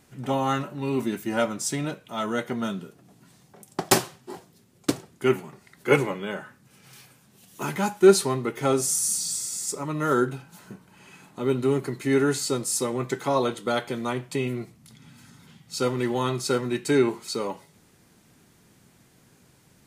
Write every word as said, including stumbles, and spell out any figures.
darn movie. If you haven't seen it, I recommend it. Good one. Good one there. I got this one because I'm a nerd. I've been doing computers since I went to college back in nineteen seventy-one, seventy-two, so